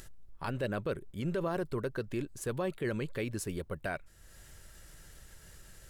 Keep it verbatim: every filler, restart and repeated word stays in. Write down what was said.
அந்த நபர் இந்த வாரத் தொடக்கத்தில் செவ்வாய்க்கிழமை கைது செய்யப்பட்டார்.